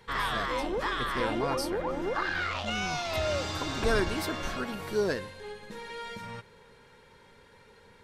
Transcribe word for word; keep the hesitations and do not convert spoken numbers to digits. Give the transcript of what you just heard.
if you're a monster. Come together, these are pretty good.